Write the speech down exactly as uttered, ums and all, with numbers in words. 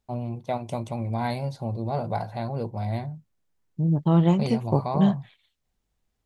trong trong trong trong ngày mai á, xong rồi tôi báo là bà sao cũng được mà, Nhưng mà thôi ráng có gì thuyết đâu mà phục nó. khó.